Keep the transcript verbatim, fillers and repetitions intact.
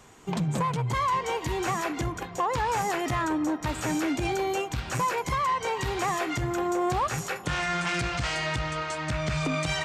सरकार हिला दूं, ओए राम कसम दिल्ली सरकार हिला दूं।